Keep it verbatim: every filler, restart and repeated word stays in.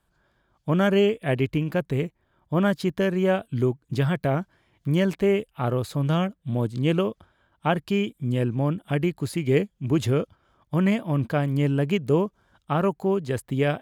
ᱚᱱᱟᱨᱮ ᱮᱰᱤᱴᱤᱝ ᱠᱟᱛᱮ ᱚᱱᱟ ᱪᱤᱛᱟᱹᱨ ᱨᱮᱭᱟᱜ ᱞᱩᱠ ᱡᱟᱦᱟᱸᱴᱟᱜ ᱧᱮᱞᱛᱮ ᱟᱨᱚ ᱥᱚᱸᱫᱷᱟᱲ ᱢᱚᱸᱡᱽ ᱧᱮᱞᱚᱜ ᱟᱨᱠᱤ ᱧᱮᱞ ᱢᱚᱱ ᱟᱹᱰᱤ ᱠᱩᱥᱤᱜᱮ ᱵᱩᱡᱷᱟᱹᱜ ᱚᱱᱮ ᱚᱱᱠᱟ ᱧᱮᱞ ᱞᱟᱹᱜᱤᱫ ᱫᱚ ᱟᱨᱚ ᱠᱚ ᱡᱟᱹᱥᱛᱤᱭᱟ